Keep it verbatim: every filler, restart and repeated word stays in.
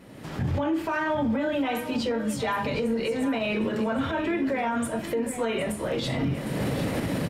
One final really nice feature of this jacket is that it is made with one hundred grams of thin slate insulation.